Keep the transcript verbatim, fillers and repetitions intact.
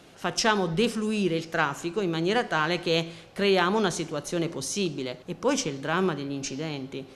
facciamo defluire il traffico in maniera tale che creiamo una situazione possibile. E poi c'è il dramma degli incidenti.